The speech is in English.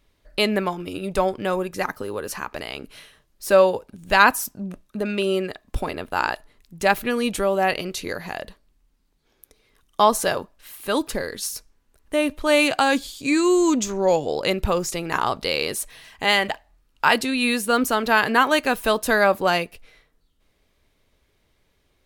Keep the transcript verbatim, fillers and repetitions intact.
in the moment. You don't know exactly what is happening. So that's the main point of that. Definitely drill that into your head. Also, filters. They play a huge role in posting nowadays. And I do use them sometimes. Not like a filter of like,